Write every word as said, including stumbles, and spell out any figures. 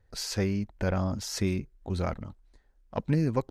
صحیح طرح سے گزارنا. اپنے وقت